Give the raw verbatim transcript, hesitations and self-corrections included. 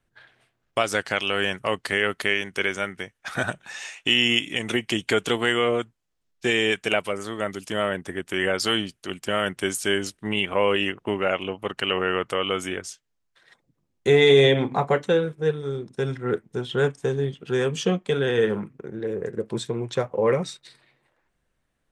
Para sacarlo bien. Ok, ok, interesante. Y Enrique, ¿y qué otro juego te, te la pasas jugando últimamente? Que te digas, uy, últimamente este es mi hobby jugarlo porque lo juego todos los días. Em, aparte del, del, del, Re- del Red Dead Redemption, que le, le, le puse muchas horas,